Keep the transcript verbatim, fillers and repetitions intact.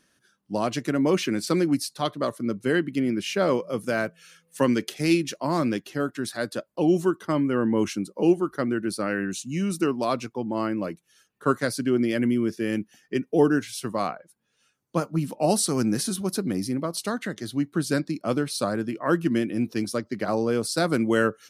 logic and emotion. It's something we talked about from the very beginning of the show, of that from the Cage on, that characters had to overcome their emotions, overcome their desires, use their logical mind like Kirk has to do in The Enemy Within in order to survive. But we've also, and this is what's amazing about Star Trek, is we present the other side of the argument in things like the Galileo seven, where